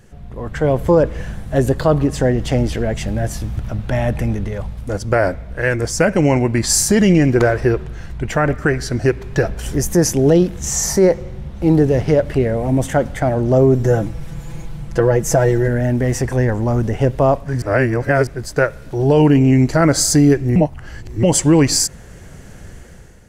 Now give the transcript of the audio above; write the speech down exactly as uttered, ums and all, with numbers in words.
or trail foot as the club gets ready to change direction. That's a bad thing to do. That's bad. And the second one would be sitting into that hip to try to create some hip depth. It's this late sit into the hip here, almost try, trying to load the the right side of your rear end basically, or load the hip up. Exactly. It's that loading, you can kind of see it and you almost really